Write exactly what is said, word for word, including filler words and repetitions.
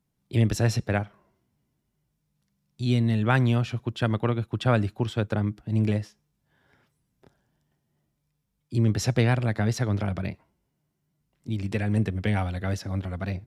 Y me empecé a desesperar. Y en el baño yo escuchaba, me acuerdo que escuchaba el discurso de Trump en inglés. Y me empecé a pegar la cabeza contra la pared. Y literalmente me pegaba la cabeza contra la pared.